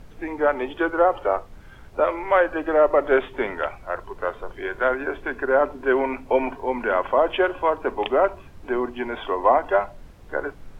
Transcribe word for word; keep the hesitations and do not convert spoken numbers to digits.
Stinga nici de dreapta, dar mai degrabă de stânga ar putea să fie. Dar este creat de un om, om de afaceri foarte bogat, de origine slovacă, care